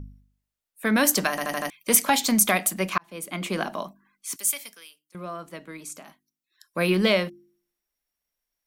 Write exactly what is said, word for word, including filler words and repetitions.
For most of us, this question starts at the cafe's entry level, specifically the role of the barista. Where you live,